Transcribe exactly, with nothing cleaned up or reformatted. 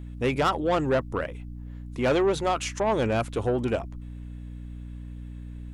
They got one rep ray. The other was not strong enough to hold it up.